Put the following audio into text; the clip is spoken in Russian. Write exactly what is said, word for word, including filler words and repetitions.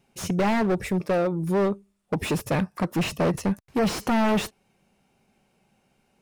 себя, в общем-то, в обществе, как вы считаете? Я считаю, что